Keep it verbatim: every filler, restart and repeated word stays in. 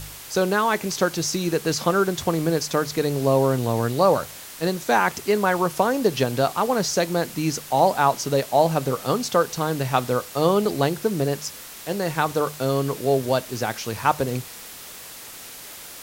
So now I can start to see that this one hundred twenty minutes starts getting lower and lower and lower. And in fact, in my refined agenda, I want to segment these all out so they all have their own start time, they have their own length of minutes, and they have their own, well, what is actually happening.